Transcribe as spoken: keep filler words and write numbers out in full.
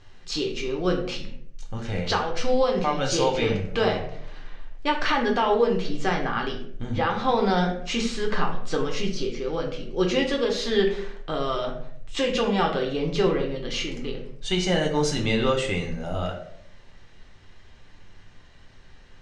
解决问题 ，OK， 找出问题解决，对，要看得到问题在哪里，嗯、然后呢去思考怎么去解决问题。我觉得这个是呃最重要的研究人员的训练。所以现在在公司里面，如果选呃。